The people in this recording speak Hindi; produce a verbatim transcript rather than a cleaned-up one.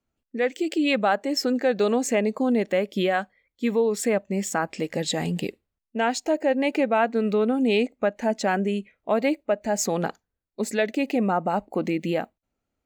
लड़के की ये बातें सुनकर दोनों सैनिकों ने तय किया कि वो उसे अपने साथ लेकर जाएंगे। नाश्ता करने के बाद उन दोनों ने एक पत्था चांदी और एक पत्था सोना उस लड़के के माँ बाप को दे दिया।